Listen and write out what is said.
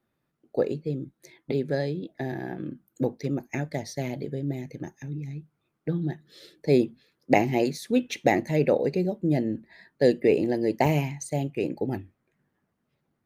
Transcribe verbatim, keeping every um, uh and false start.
Quỷ thì đi với, à, Bụt thì mặc áo cà sa, đi với ma thì mặc áo giấy, đúng hông ạ? Thì bạn hãy switch, bạn thay đổi cái góc nhìn từ chuyện là người ta sang chuyện của mình.